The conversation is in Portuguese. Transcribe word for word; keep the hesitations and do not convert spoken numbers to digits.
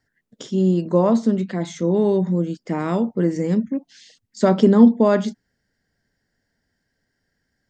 que gostam de cachorro e tal, por exemplo, só que não pode.